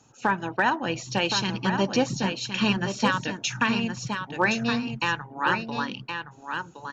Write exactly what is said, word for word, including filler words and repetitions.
From the railway station the in railway the distance came the sound of trains ringing and rumbling and rumbling.